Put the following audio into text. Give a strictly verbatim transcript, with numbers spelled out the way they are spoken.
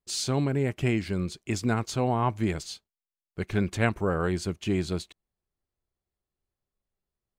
so many occasions is not so obvious. The contemporaries of Jesus